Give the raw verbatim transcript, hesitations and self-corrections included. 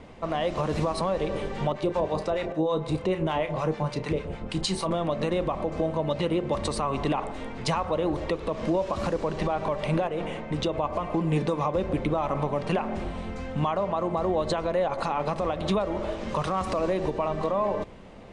नायक घर थिबा समय मद्यप अवस्था पुओ जितेन नायक घर पहुंची किछि समय मध्य बाप पुओं मध्य बचसा होता जहाँपर उत्त्यक्त पुओ पाखरे पड़ता एक ठेंगारे निज बापा को निर्दय भाव पिटिबा आरंभ करथिला। माड़ मारु मारु अजागारे आघात लगी घटनास्थल में गोपालंकर